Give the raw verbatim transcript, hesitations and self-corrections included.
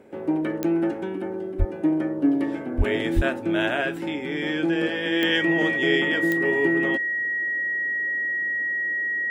Waithat math hilde monye